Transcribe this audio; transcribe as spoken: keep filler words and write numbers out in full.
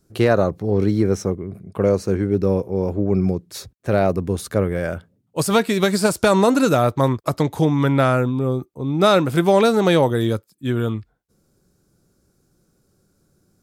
markerar på och river och klöser huvud och, och horn mot träd och buskar och grejer. Och så verkar det verkar så här spännande det där att, man, att de kommer närmare och, och närmare. För det vanliga när man jagar är ju att djuren